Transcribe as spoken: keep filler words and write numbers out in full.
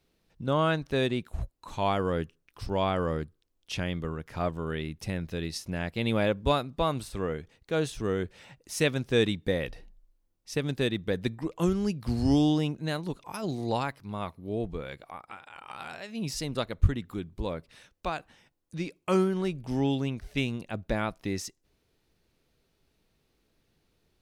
nine thirty cryo, cryo chamber recovery, ten thirty snack. Anyway, it bums through, goes through, seven thirty bed. seven thirty bed. The gr- only grueling... Now, look, I like Mark Wahlberg. I, I, I think he seems like a pretty good bloke. But the only grueling thing about this